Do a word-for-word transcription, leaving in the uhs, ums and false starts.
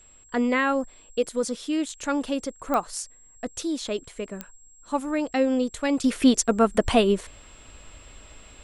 And now it was a huge truncated cross, a T-shaped figure, hovering only twenty feet above the pave.